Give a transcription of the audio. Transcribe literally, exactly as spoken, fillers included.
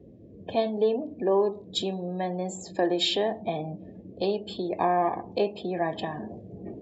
Ken Lim, Low Jimenez Felicia, and A P R A P Rajah.